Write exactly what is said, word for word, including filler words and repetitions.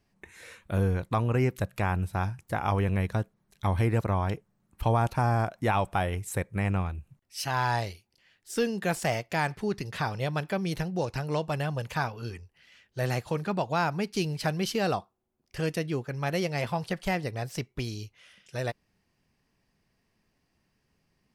เออต้องรีบจัดการซะจะเอายังไงก็เอาให้เรียบร้อยเพราะว่าถ้ายาวไปเสร็จแน่นอนใช่ซึ่งกระแสการพูดถึงข่าวนี้มันก็มีทั้งบวกทั้งลบอะนะเหมือนข่าวอื่นหลายๆคนก็บอกว่าไม่จริงฉันไม่เชื่อหรอกเธอจะอยู่กันมาได้ยังไงห้องแคบๆอย่างนั้นสิบปีหลาย